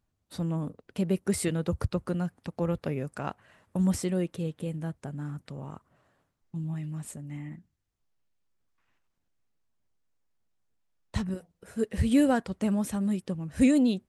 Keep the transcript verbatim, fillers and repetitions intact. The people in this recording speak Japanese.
そのケベック州の独特なところというか、面白い経験だったなとは思いますね。多分ふ冬はとても寒いと思う。冬に行っ